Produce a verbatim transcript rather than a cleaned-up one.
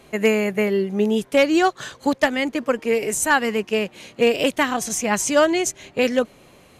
De, del ministerio, justamente porque sabe de que eh, estas asociaciones es lo